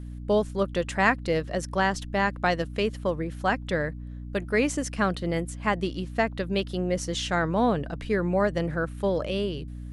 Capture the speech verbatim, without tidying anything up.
Both looked attractive as glassed back by the faithful reflector, but Grace's countenance had the effect of making Missus Charmon appear more than her full age.